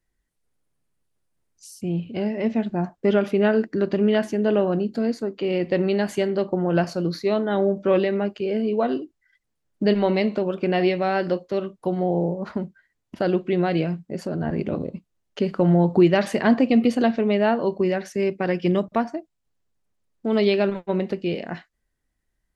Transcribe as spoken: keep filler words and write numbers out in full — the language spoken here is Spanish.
Sí, es, es verdad, pero al final lo termina siendo lo bonito eso, que termina siendo como la solución a un problema que es igual del momento, porque nadie va al doctor como salud primaria, eso nadie lo ve, que es como cuidarse antes que empiece la enfermedad o cuidarse para que no pase, uno llega al momento que, ah,